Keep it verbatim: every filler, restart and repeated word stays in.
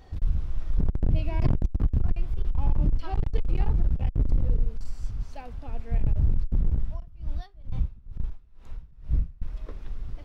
Hey guys, um, tell us if you ever been to South Padre Island. Or if you live in it.